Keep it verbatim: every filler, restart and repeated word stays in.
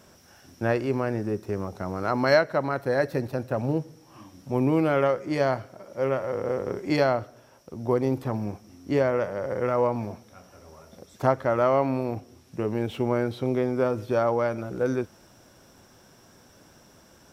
na imani zai taimaka mana. Amma ya kamata, ya cancanta mu mu nuna iya iya gwanintanmu, iya rawanmu, taka rawanmu, domin su ma sun gani za su ja wayan nan lalle